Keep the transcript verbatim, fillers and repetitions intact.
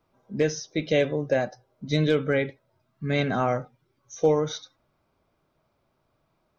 despicable that gingerbread men are forced